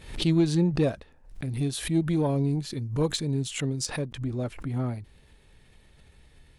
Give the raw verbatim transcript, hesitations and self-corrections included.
He was in debt, and his few belongings in books and instruments had to be left behind.